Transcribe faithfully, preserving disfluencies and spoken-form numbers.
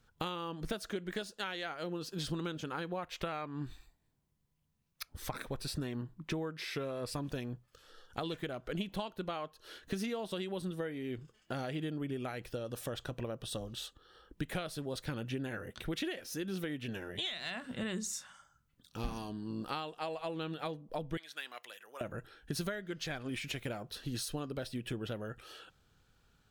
Um, but that's good because, uh, yeah, I, was, I just want to mention, I watched, um, fuck, what's his name? George uh, something. I'll look it up. And he talked about, because he also, he wasn't very, uh, he didn't really like the, the first couple of episodes because it was kind of generic, which it is. It is very generic. Yeah, it is. Um, I'll, I'll, I'll, I'll, I'll bring his name up later, whatever. It's a very good channel. You should check it out. He's one of the best YouTubers ever.